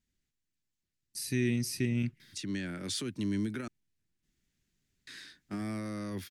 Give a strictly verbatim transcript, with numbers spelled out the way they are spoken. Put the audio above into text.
Sim, sim. Этими сотнями мигрантов.